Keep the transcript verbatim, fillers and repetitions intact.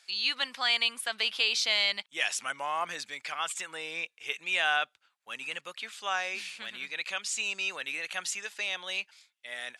you've been planning some vacation. Yes, my mom has been constantly hitting me up. When are you going to book your flight? When are you going to come see me? When are you going to come see the family? And